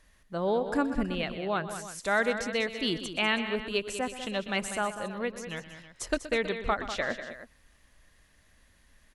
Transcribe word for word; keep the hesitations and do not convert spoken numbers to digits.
The whole company at once started to their feet, and, with the exception of myself and Ritzner, took their departure.